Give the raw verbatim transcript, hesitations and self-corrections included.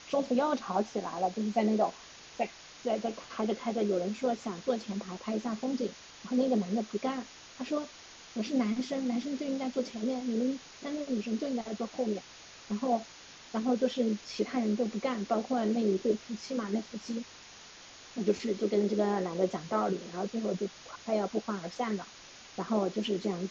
中途又吵起来了，就是在那种在在在开着开着，有人说想坐前排拍一下风景，然后那个男的不干，他说我是男生，男生就应该坐前面，你们三个女生就应该坐后面。然后然后就是其他人都不干，包括那一对夫妻嘛，那夫妻那就是就跟这个男的讲道理，然后最后就快要不欢而散了。然后就是这样子，